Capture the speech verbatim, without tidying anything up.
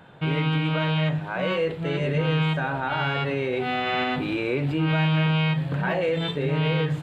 ये जीवन है तेरे सहारे, ये जीवन है तेरे